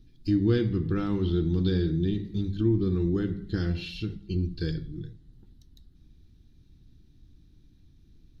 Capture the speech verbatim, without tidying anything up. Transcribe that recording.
I web browser moderni includono web cache interne.